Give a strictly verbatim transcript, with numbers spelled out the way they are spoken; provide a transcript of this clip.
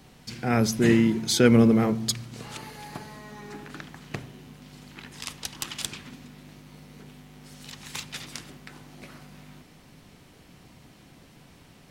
as the Sermon on the Mount.